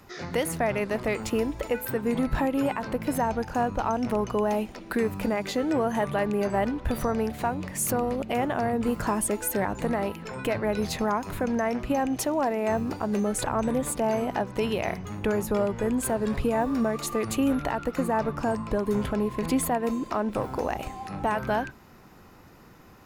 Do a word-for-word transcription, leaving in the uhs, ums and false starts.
This Friday the thirteenth, it's the Voodoo Party at the Kazabra Club on Volgaway. Groove Connection will headline the event, performing funk, soul, and R and B classics throughout the night. Get ready to rock from nine p.m. to one a.m. on the most ominous day of the year. Doors will open seven p.m. March thirteenth at the Kazabra Club, Building twenty fifty-seven on Volgaway. Bad luck.